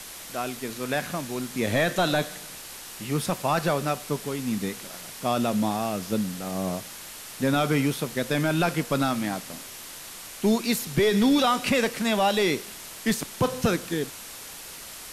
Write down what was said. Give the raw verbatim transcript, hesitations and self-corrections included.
डाल के जुलेखा बोलती है तलक यूसुफ आ जाओ ना, अब तो कोई नहीं देख रहा। काला माअज़ल्लाह, जनाब यूसुफ कहते हैं मैं अल्लाह की पनाह में आता हूँ, तू इस बेनूर आंखें रखने वाले इस पत्थर के